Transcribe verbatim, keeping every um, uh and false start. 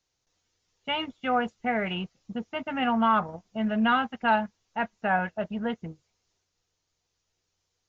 James Joyce parodies the sentimental novel in the Nausicaa episode of Ulysses.